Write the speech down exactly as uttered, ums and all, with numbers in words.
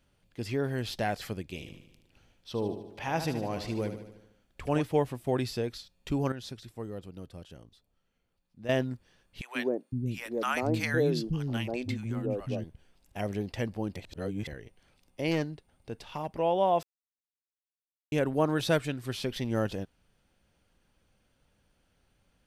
because here are her stats for the game. So passing-wise, he went twenty-four for forty-six, two hundred sixty-four yards with no touchdowns. Then he went. He, went, he had, he had nine, nine carries on ninety-two, ninety-two yards rushing, rushing, averaging ten point six yards carry. And to top it all off, he had one reception for sixteen yards. And